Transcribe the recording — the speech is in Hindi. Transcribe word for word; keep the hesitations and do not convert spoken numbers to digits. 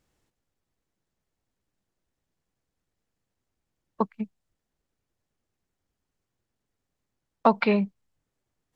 ओके। ओके।